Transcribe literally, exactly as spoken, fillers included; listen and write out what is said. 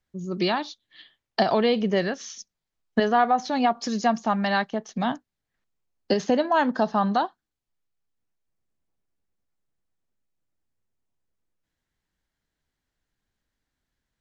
hızlı bir yer. E, oraya gideriz. Rezervasyon yaptıracağım, sen merak etme. E, senin var mı kafanda?